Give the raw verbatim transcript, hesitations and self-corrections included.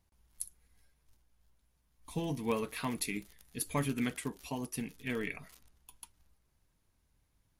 Caldwell County is part of the metropolitan area.